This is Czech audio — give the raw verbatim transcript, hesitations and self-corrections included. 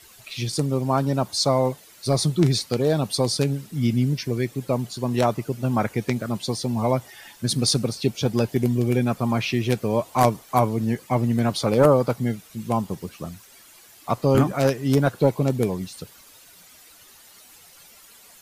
Takže jsem normálně napsal, vzal jsem tu historii a napsal jsem jiným člověku tam, co tam dělá tyko ten marketing a napsal jsem mu, hele, my jsme se prostě před lety domluvili na Tamaši, že to a, a, oni, a oni mi napsali, jo, jo, tak my vám to pošlem. A to no. A jinak to jako nebylo, víš co.